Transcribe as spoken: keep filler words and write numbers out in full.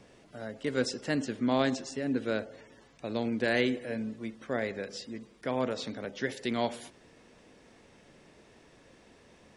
Uh, give us attentive minds. It's the end of a, a long day, and we pray that you guard us from kind of drifting off